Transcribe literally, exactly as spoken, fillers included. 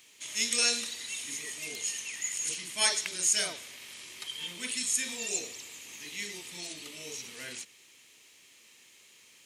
England is at war, but she fights with herself in a wicked civil war that you will call the Wars of the Roses.